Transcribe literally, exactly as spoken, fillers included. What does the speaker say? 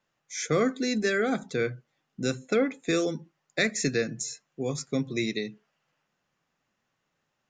Shortly thereafter, the third film, "Accidents", was completed.